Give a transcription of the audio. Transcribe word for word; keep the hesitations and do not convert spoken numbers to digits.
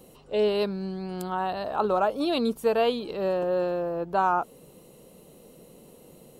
E, allora, io inizierei eh, da